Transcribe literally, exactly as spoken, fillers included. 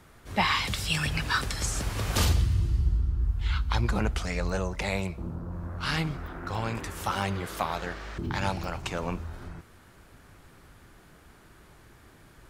bad feeling about this. I'm gonna play a little game. I'm going to find your father, and I'm gonna kill him.